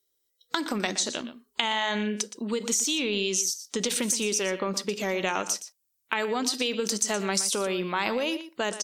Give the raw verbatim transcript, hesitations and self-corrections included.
unconventional. And with the series, the different series that are going to be carried out, I want to be able to tell my story my way, but